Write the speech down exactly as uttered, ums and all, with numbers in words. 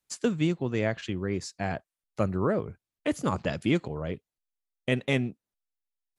It's the vehicle they actually race at Thunder Road. It's not that vehicle, right? And and